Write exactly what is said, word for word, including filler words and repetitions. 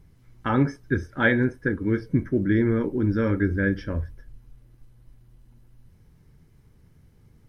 Angst ist eines der größten Probleme unserer Gesellschaft.